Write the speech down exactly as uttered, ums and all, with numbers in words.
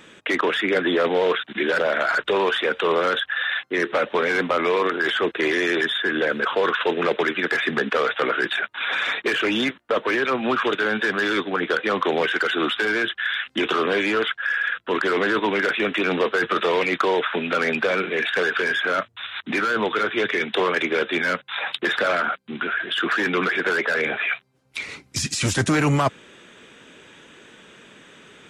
que consigan, digamos, llegar a, a todos y a todas eh, para poner en valor eso que es la mejor fórmula política que se ha inventado hasta la fecha. Eso, y apoyaron muy fuertemente en medios de comunicación, como es el caso de ustedes y otros medios, porque los medios de comunicación tienen un papel protagónico fundamental en esta defensa de una democracia que en toda América Latina está sufriendo una cierta decadencia. Si, si usted tuviera un mapa